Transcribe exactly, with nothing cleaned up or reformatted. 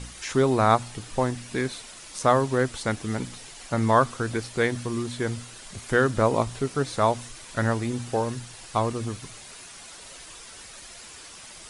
shrill laugh to point this sour grape sentiment, and mark her disdain for Lucien, the fair Bella took herself and her lean form out of the room.